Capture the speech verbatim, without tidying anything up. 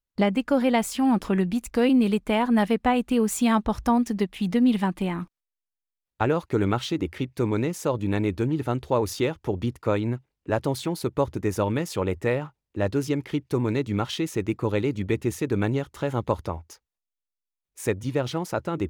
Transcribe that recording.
la décorrélation entre le Bitcoin et l'Ether n'avait pas été aussi importante depuis deux mille vingt et un. Alors que le marché des crypto-monnaies sort d'une année deux mille vingt-trois haussière pour Bitcoin, l'attention se porte désormais sur l'Ether, la deuxième crypto-monnaie du marché s'est décorrélée du B T C de manière très importante. Cette divergence atteint des